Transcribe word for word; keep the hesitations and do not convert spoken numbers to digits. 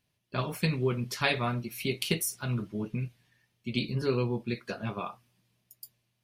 Daraufhin wurden Taiwan die vier Kits angeboten, die die Inselrepublik dann erwarb.